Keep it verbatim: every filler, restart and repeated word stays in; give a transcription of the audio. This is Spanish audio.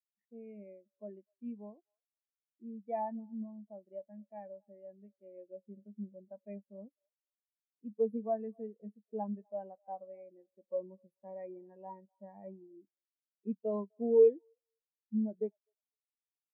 eh, colectivo y ya no, no nos saldría tan caro, serían de que doscientos cincuenta pesos. Y pues igual ese, ese plan de toda la tarde en el que podemos estar ahí en la lancha y, y todo cool. No, de,